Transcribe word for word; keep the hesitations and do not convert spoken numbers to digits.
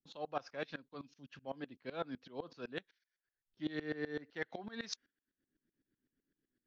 só o basquete, né, quando o futebol americano, entre outros ali, que, que é como eles